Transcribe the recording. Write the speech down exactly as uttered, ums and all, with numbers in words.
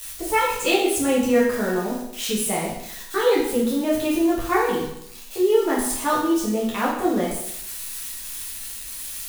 "The fact is, my dear Colonel," she said, "I am thinking of giving a party, and you must help me to make out the list."